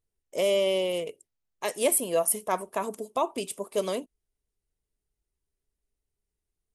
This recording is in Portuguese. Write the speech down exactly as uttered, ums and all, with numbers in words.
É, a- E assim, eu acertava o carro por palpite, porque eu não